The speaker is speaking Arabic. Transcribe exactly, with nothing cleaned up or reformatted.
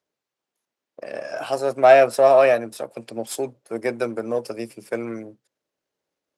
آآ حصلت معايا بصراحة آه، يعني بصراحة كنت مبسوط جدًا بالنقطة دي في الفيلم.